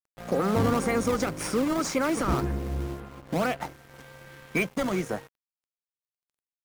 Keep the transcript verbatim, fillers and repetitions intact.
本物の戦争じゃ通用しないさ。俺行ってもいいぜ。